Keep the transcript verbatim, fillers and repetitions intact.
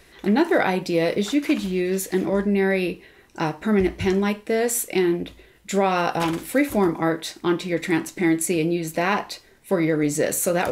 Another idea is you could use an ordinary uh, permanent pen like this and draw um, freeform art onto your transparency and use that for your resist. So that